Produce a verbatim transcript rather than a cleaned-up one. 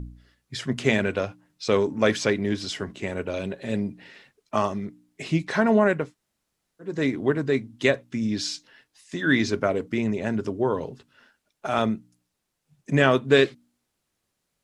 He's from Canada. So LifeSite News is from Canada. And, and um, he kind of wanted to, where did they, where did they get these theories about it being the end of the world? Um, now that